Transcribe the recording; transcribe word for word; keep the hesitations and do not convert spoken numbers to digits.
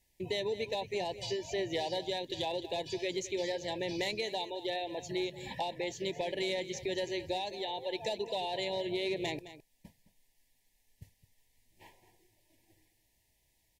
वो भी काफ़ी हद से ज़्यादा जो है तजावुज़ कर चुके हैं, जिसकी वजह से हमें महंगे दामों जो है मछली बेचनी पड़ रही है, जिसकी वजह से गाहक यहाँ पर इक्का दुक्का आ रहे हैं और ये महंगा